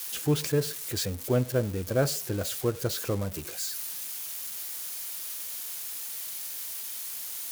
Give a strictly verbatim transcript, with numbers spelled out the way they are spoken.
los fusiles que se encuentran detrás de las puertas cromáticas.